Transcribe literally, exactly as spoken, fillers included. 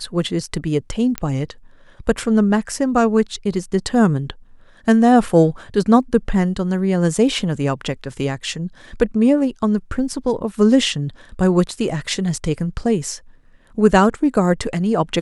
object which is to be attained by it, but from the maxim by which it is determined, and therefore does not depend on the realization of the object of the action, but merely on the principle of volition by which the action has taken place, without regard to any object